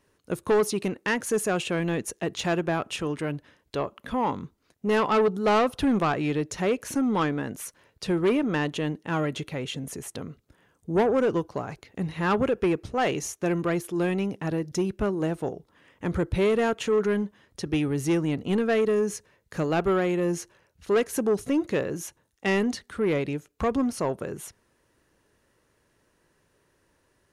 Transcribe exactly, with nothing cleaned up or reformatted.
Of course, you can access our show notes at chat about children dot com. Now, I would love to invite you to take some moments to reimagine our education system. What would it look like, and how would it be a place that embraced learning at a deeper level and prepared our children to be resilient innovators, collaborators, flexible thinkers, and creative problem solvers?